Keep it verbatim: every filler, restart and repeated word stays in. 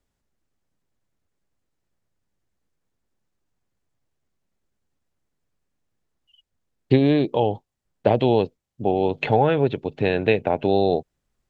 그, 어, 나도 뭐 경험해보지 못했는데, 나도